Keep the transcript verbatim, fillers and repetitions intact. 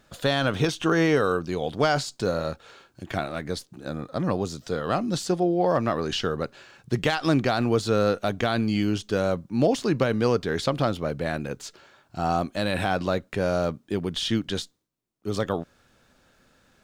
a fan of history or the Old West, uh, and kind of, I guess, I don't know, was it around the Civil War? I'm not really sure, but the Gatling gun was a, a gun used uh, mostly by military, sometimes by bandits, um, and it had like, uh, it would shoot just, it was like a